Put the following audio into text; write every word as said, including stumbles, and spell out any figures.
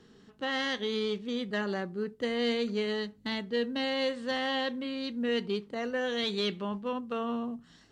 Paris vit dans la bouteille, un de mes amis me dit à l'oreiller bon bon bon.